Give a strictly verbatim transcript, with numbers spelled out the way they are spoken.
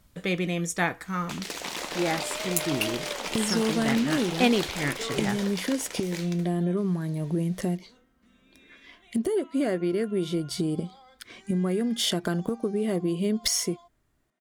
baby names dot com. Yes, indeed. Something that not any parent should have. Inyamishozi kirundana umwanya gw'entare. Entare kwihabire gwijejire. Imwa yo muchishakano kwe kubiha bihempisi.